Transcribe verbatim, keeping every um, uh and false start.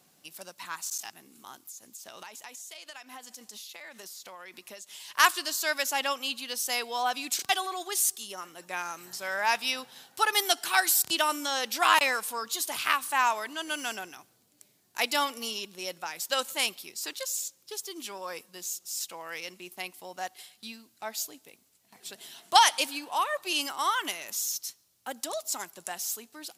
for the past seven months. And so I, I say that I'm hesitant to share this story because after the service, I don't need you to say, well, have you tried a little whiskey on the gums? Or have you put them in the car seat on the dryer for just a half hour? No, no, no, no, no. I don't need the advice, though thank you. So just, just enjoy this story and be thankful that you are sleeping, actually. But if you are being honest, adults aren't the best sleepers